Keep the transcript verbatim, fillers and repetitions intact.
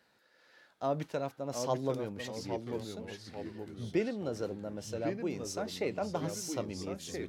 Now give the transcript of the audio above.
Ama bir taraftan da sallamıyormuş gibi yapıyorsun. Benim nazarımda mesela Benim bu insan şeyden daha samimiyetsiz bir